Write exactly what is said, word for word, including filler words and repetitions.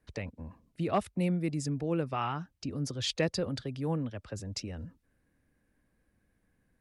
denken. Wie oft nehmen wir die Symbole wahr, die unsere Städte und Regionen repräsentieren?